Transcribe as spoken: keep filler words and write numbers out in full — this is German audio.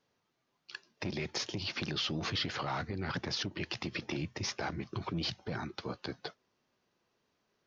Die letztlich philosophische Frage nach der Subjektivität ist damit noch nicht beantwortet.